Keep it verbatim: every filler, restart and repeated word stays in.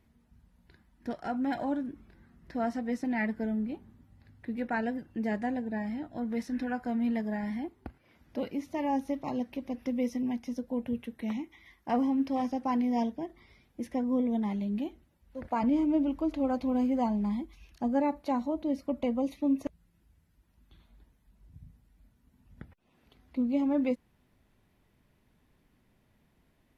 तो अब मैं और थोड़ा सा बेसन ऐड करूँगी, क्योंकि पालक ज़्यादा लग रहा है और बेसन थोड़ा कम ही लग रहा है। तो इस तरह से पालक के पत्ते बेसन में अच्छे से कोट हो चुके हैं। अब हम थोड़ा सा पानी डालकर इसका घोल बना लेंगे। तो पानी हमें बिल्कुल थोड़ा थोड़ा ही डालना है। अगर आप चाहो तो इसको टेबल स्पून से, क्योंकि हमें